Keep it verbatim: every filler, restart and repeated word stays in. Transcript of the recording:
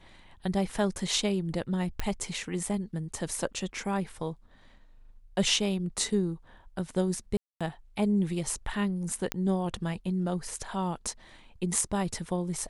and I felt ashamed at my pettish resentment of such a trifle, ashamed, too, of those bitter, envious pangs that gnawed my inmost heart, in spite of all this